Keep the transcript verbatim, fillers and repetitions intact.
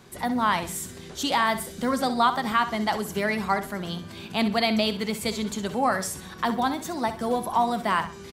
and lies. She adds, there was a lot that happened that was very hard for me, and when I made the decision to divorce, I wanted to let go of all of that.